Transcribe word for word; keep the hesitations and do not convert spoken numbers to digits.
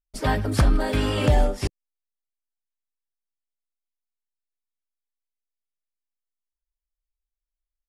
It's like I'm somebody else.